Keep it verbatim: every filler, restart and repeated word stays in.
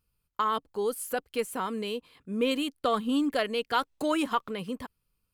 آپ کو سب کے سامنے میری توہین کرنے کا کوئی حق نہیں تھا۔